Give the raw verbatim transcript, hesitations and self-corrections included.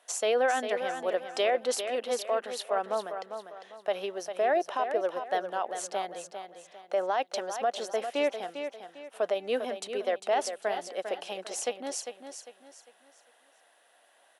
Sailor under him would have dared dispute his orders for a moment, but he was very popular with them notwithstanding. They liked him as much as they feared him, for they knew him to be their best friend if it came to sickness